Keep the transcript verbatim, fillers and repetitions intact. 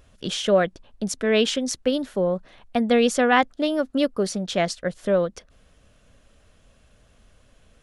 is short, inspiration is painful, and there is a rattling of mucus in chest or throat.